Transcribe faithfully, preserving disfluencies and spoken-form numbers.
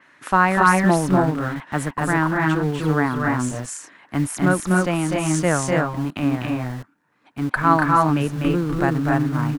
Fire, Fire smolder, smolder as a crown, crown of jewels around, around us, and smoke, and smoke stands, stands still, still in the air, and columns, and columns made, made blue by the moonlight.